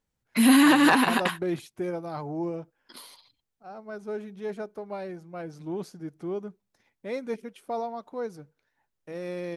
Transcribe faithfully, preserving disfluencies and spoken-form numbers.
Fazia cada besteira na rua. Ah, mas hoje em dia já tô mais, mais lúcido e tudo. Hein, deixa eu te falar uma coisa.